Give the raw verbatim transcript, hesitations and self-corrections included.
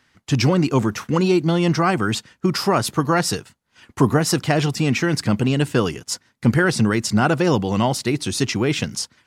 to join the over twenty-eight million drivers who trust Progressive. Progressive Casualty Insurance Company and Affiliates. Comparison rates not available in all states or situations.